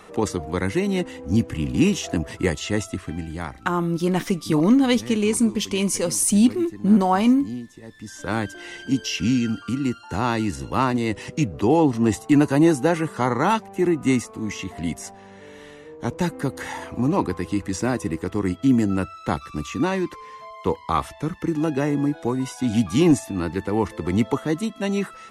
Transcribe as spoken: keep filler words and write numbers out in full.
способ выражения неприличным и отчасти фамильярным. Ähm, je nach Region, habe ich gelesen, bestehen sie aus sieben, neun. Описать и чин, и лета, и звание, и должность, и, наконец, даже характеры действующих лиц. А так как много таких писателей, которые именно так начинают, то автор предлагаемой повести единственно для того, чтобы не походить на них,